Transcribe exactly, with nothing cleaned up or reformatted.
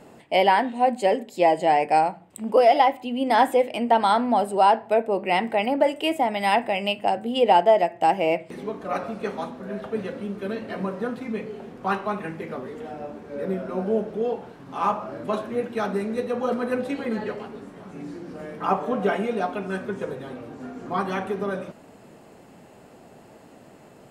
ऐलान बहुत जल्द किया जाएगा। गोया लाइव टीवी ना सिर्फ इन तमाम मौज़ूआत पर प्रोग्राम करने बल्कि सेमिनार करने का भी इरादा रखता है। इस वक्त कराची के हॉस्पिटल्स पे यकीन करें, इमरजेंसी में पाँच पाँच घंटे का वेट, यानी लोगों को आप फर्स्ट एड क्या देंगे जब वो इमरजेंसी में नहीं जमा। आप खुद जाइए, लियाकत नहर चले जाएंगे, वहाँ जाके जरा